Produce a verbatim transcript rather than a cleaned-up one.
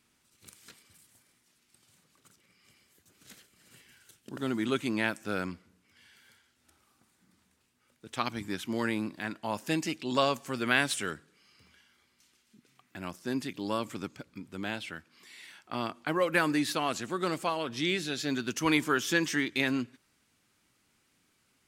We're going to be looking at the, the topic this morning, an authentic love for the Master. An authentic love for the, the Master. Uh, I wrote down these thoughts. If we're going to follow Jesus into the twenty-first century in